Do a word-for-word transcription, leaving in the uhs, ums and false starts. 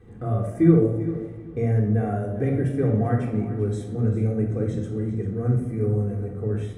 uh, fuel, and uh, Bakersfield March Meet was one of the only places where you could run fuel, and of course